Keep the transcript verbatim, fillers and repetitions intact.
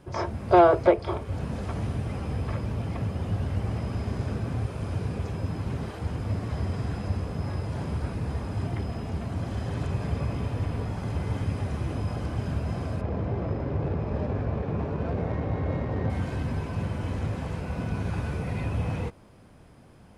Uh, thank you.